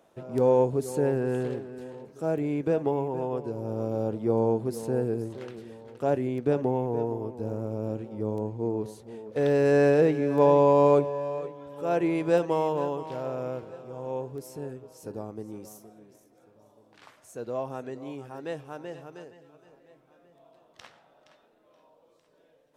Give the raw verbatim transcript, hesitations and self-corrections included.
یا حسین قریب مادر، یا حسین قریب مادر، یا حسین ای وای قریب مادر، یا حسین. صدا همه نیست، صدا همه نی، همه همه همه